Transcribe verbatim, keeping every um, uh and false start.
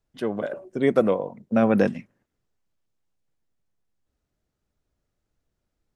Coba cerita dong. Kenapa Dani?